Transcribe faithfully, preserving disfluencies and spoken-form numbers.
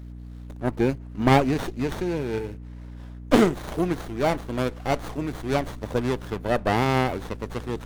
אוקיי, מה, יש, יש סכום מסוים, זאת אומרת, עד סכום מסוים שאתה יכול להיות חברה באה, שאתה צריך להיות